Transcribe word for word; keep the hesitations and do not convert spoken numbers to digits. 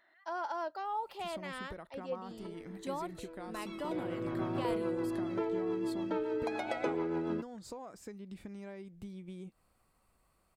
เออเออก็โอเคนะไอเดียดีจอร์จแมคโดนัลด์แกรี่non so se li definirei divi